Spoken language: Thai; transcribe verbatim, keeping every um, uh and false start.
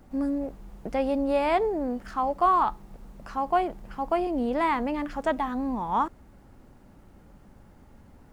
มึงใจเย็นๆเขาก็เขาก็เขาก็อย่างนี้แหละไม่งั้นเขาจะดังหรอ